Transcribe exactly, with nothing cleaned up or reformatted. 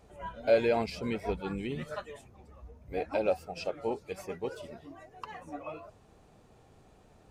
Elle est en chemise de nuit, mais elle a son chapeau et ses bottines.